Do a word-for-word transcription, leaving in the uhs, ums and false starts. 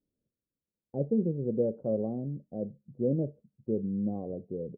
I think this is a Derek Carr line. Uh, Jameis did not look good.